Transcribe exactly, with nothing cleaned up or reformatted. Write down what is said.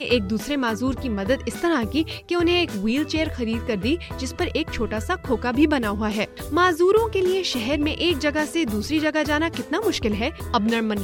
एक दूसरे माजूर की मदद इस तरह की कि उन्हें एक व्हील चेयर खरीद कर दी जिस पर एक छोटा सा खोखा भी बना हुआ है। माजूरों के लिए शहर में एक जगह से दूसरी जगह जाना कितना मुश्किल है। अब नरमन